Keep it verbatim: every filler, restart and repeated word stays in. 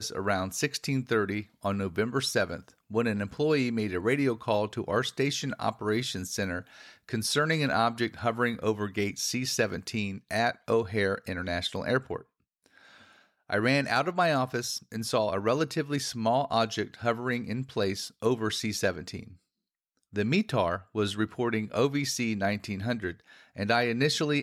around sixteen thirty on November seventh when an employee made a radio call to our station operations center concerning an object hovering over gate C seventeen at O'Hare International Airport. I ran out of my office and saw a relatively small object hovering in place over C seventeen. The M E T A R was reporting O V C nineteen hundred, and I initially